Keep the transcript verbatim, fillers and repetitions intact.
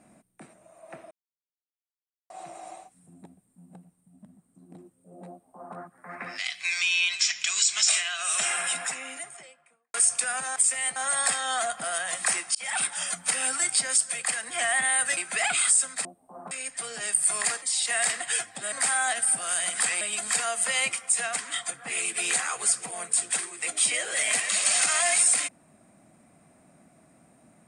Just begun having some people live for the shine, but I find being the victim. But baby, I was born to do the killing. I see